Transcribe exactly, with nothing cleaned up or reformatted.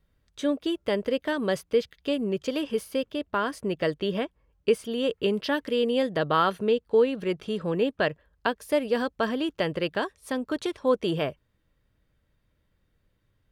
चूंकि तंत्रिका मस्तिष्क के निचले हिस्से के पास निकलती है, इसलिए इंट्राक्रैनियल दबाव में कोई वृद्धि होने पर अक्सर यह पहली तंत्रिका संकुचित होती है।